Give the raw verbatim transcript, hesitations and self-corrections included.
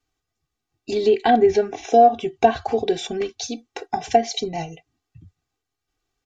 Il est un des hommes forts du parcours de son équipe en phase finale.